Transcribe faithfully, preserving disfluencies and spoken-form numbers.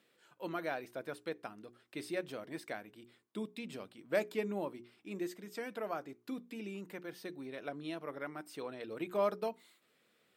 O magari state aspettando che si aggiorni e scarichi tutti i giochi vecchi e nuovi. In descrizione trovate tutti i link per seguire la mia programmazione e lo ricordo,